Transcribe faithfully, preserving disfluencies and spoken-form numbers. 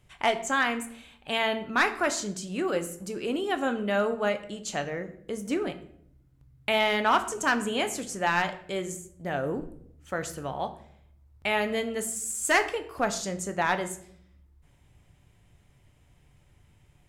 at times. And my question to you is, do any of them know what each other is doing? And oftentimes the answer to that is no, first of all. And then the second question to that is,